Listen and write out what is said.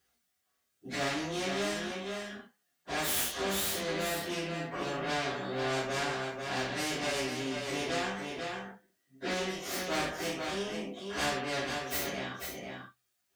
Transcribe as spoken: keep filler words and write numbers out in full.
Gainera, askoz eraginkorragoa da harrera egitera beltz batekin agertzea.